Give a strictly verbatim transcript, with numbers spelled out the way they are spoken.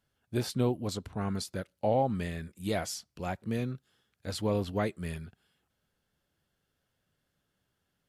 This note was a promise that all men, yes, black men, as well as white men,